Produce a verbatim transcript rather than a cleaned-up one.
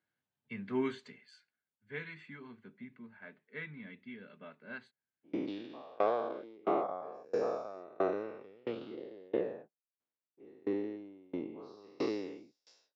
In those days, very few of the people had any idea about us.